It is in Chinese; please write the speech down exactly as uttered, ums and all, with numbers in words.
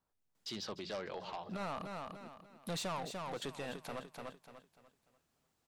新手比较友好。那那那像我之前咱们咱们咱们